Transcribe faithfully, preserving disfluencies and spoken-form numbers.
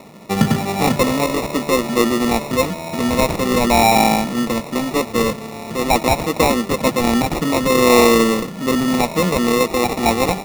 Tenemos dos tipos de iluminación. Primero sería la increciente, que es la clásica, empieza con el máximo de, de iluminación, donde veo todas las laderas.